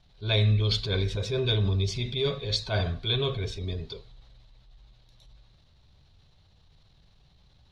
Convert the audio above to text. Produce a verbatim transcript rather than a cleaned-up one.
La industrialización del municipio está en pleno crecimiento.